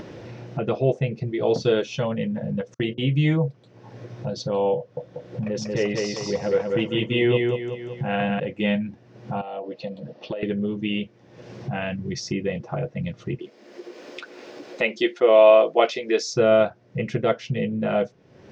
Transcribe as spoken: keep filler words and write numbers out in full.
Uh, the whole thing can be also shown in, in the three D view. Uh, so in this, in this case, case, we have a three D view, and again, uh, we can play the movie, and we see the entire thing in three D. Thank you for watching this uh, introduction in uh,